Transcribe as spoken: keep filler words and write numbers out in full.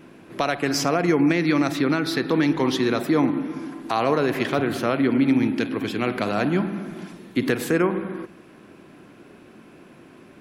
para que el salario medio nacional se tome en consideración a la hora de fijar el salario mínimo interprofesional cada año. Y tercero,